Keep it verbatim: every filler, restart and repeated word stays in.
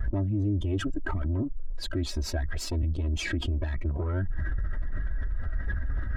while he's engaged with the cardinal," screeched the sacristan again, shrieking back in horror.